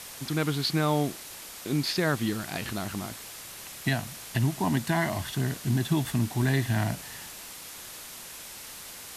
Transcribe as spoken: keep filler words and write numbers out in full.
En toen hebben ze snel een Servier-eigenaar gemaakt. Ja, en hoe kwam ik daarachter? Met hulp van een collega